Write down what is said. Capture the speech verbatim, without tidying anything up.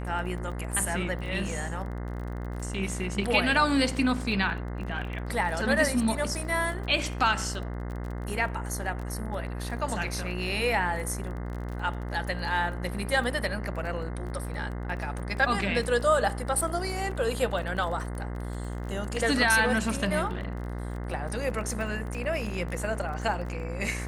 estaba viendo qué hacer Así de mi es. vida, ¿no? Sí, sí, sí, bueno. que no era un destino final, Italia. Claro, o sea, no era destino mo- final. Es paso. Era paso, era paso. Bueno, ya como Exacto. que llegué a decir, a, a, tener, a definitivamente tener que ponerle el punto final acá. Porque también okay. dentro de todo la estoy pasando bien, pero dije, bueno, no, basta. Tengo que ir Esto al próximo ya no es sostenible. Claro, tengo que ir al próximo destino y empezar a trabajar, que